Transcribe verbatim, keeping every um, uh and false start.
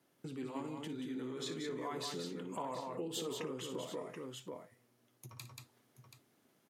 belonging to the University of Iceland are also close by.